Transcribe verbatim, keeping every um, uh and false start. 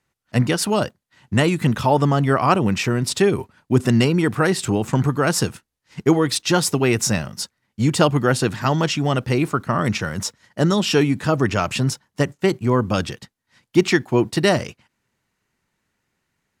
And guess what? Now you can call them on your auto insurance too with the Name Your Price tool from Progressive. It works just the way it sounds. You tell Progressive how much you want to pay for car insurance, and they'll show you coverage options that fit your budget. Get your quote today.